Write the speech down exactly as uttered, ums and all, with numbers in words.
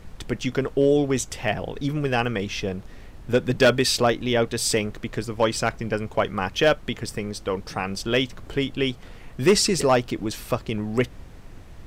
but you can always tell, even with animation, that the dub is slightly out of sync because the voice acting doesn't quite match up, because things don't translate completely. This is like it was fucking written